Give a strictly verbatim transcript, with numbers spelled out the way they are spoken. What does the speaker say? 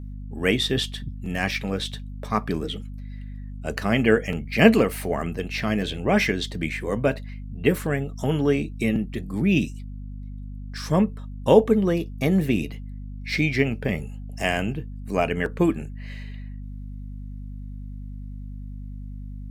racist, nationalist populism. A kinder and gentler form than China's and Russia's, to be sure, but differing only in degree. Trump openly envied Xi Jinping and Vladimir Putin.